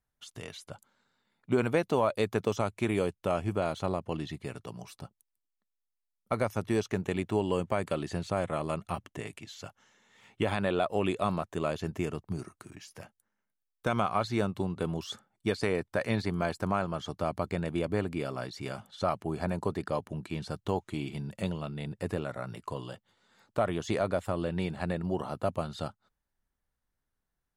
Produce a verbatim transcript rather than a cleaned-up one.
Steesta. Lyön vetoa, ettet osaa kirjoittaa hyvää salapoliisikertomusta. Agatha työskenteli tuolloin paikallisen sairaalan apteekissa, ja hänellä oli ammattilaisen tiedot myrkyistä. Tämä asiantuntemus ja se, että ensimmäistä maailmansotaa pakenevia belgialaisia saapui hänen kotikaupunkiinsa Tokiihin Englannin etelärannikolle, tarjosi Agathalle niin hänen murhatapansa